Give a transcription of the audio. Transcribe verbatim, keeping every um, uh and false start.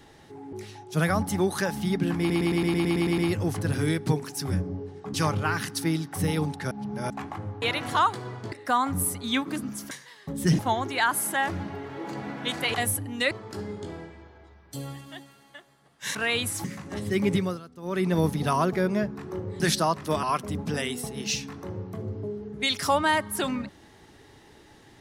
Schon eine ganze Woche fiebern wir auf den Höhepunkt zu. Schon recht viel gesehen und gehört. Erika, ganz Jugendfondue essen. Bitte ein nicht. Preis. Singen die Moderatorinnen, die viral gehen, in der Stadt, wo Arty Place ist. Willkommen zum